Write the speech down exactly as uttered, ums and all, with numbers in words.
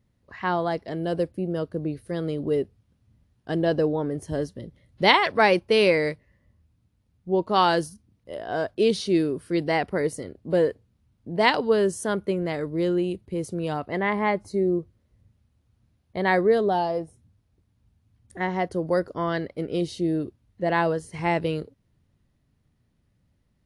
how like another female could be friendly with another woman's husband. That right there will cause an issue for that person. But that was something that really pissed me off. And I had to, and I realized I had to work on an issue that I was having.